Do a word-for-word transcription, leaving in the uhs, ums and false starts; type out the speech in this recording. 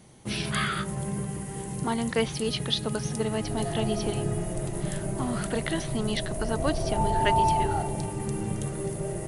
Маленькая свечка, чтобы согревать моих родителей. Ох, прекрасный Мишка, позаботься о моих родителях.